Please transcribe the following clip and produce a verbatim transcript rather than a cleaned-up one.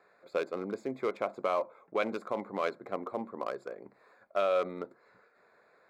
episodes, and I'm listening to your chat about when does compromise become compromising. Um,